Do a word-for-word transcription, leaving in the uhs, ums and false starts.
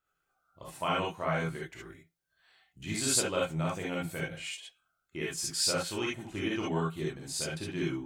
A final cry of victory. Jesus had left nothing unfinished. He had successfully completed the work he had been sent to do,